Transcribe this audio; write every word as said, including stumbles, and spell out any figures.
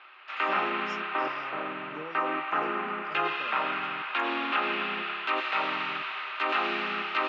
Flowers are royal blue and gold.